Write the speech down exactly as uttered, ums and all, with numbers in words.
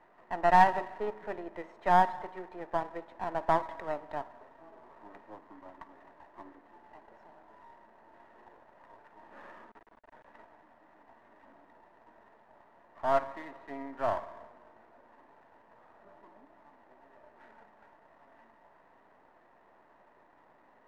and that I will faithfully discharge the duty upon which I am about to enter. Karti Singh Rao.